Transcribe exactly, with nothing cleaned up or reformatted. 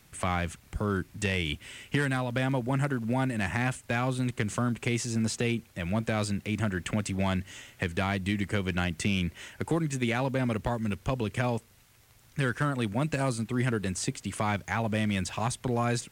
five per day. Here in Alabama, one hundred one thousand five hundred confirmed cases in the state, and one thousand eight hundred twenty-one have died due to COVID nineteen. According to the Alabama Department of Public Health, there are currently one thousand three hundred sixty-five Alabamians hospitalized